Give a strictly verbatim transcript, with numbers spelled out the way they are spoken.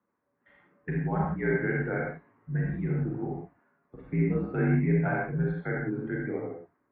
In one year did that, many years ago, a famous Caribbean alchemist had visited Europe.